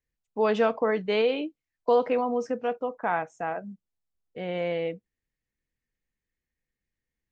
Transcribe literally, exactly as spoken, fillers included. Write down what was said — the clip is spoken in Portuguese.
Tipo, hoje eu acordei, coloquei uma música pra tocar, sabe? É,